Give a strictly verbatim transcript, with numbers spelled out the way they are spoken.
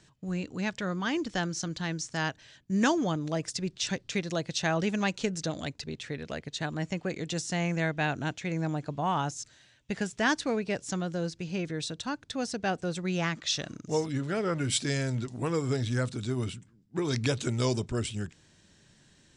We we have to remind them sometimes that no one likes to be tr- treated like a child. Even my kids don't like to be treated like a child. And I think what you're just saying there about not treating them like a boss, because that's where we get some of those behaviors. So talk to us about those reactions. Well, you've got to understand one of the things you have to do is really get to know the person you're